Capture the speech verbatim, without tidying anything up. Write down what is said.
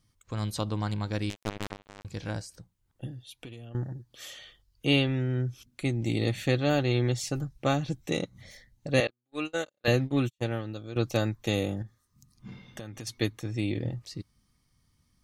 Poi non so, domani magari anche il resto. Eh, speriamo. E, che dire, Ferrari messa da parte, Red Bull, Red Bull c'erano davvero tante, tante aspettative. Sì.